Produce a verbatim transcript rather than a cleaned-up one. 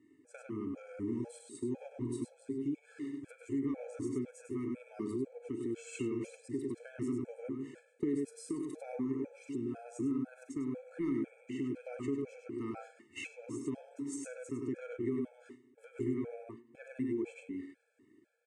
To jest soft